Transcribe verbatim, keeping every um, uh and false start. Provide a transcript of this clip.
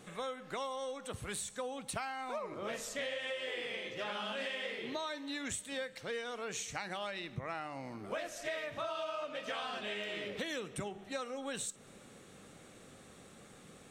Ever go to Frisco town? Whiskey, Johnny. Mine you steer clear as Shanghai brown. Whiskey for me, Johnny. He'll dope your whiskey.